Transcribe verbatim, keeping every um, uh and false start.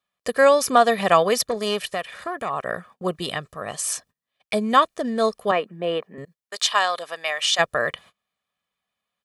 The girl's mother had always believed that her daughter would be empress, and not the milk-white maiden, the child of a mere shepherd.